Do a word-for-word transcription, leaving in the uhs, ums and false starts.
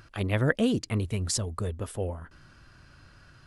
I never ate anything so good before.